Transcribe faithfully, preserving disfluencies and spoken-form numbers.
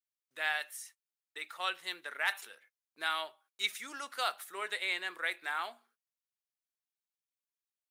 that they called him the Rattler. Now, if you look up Florida A and M right now,